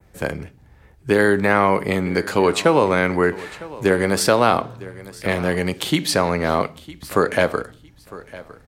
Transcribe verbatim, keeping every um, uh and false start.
Then they're now in the Coachella land where they're going to sell out, and they're going to keep selling out forever.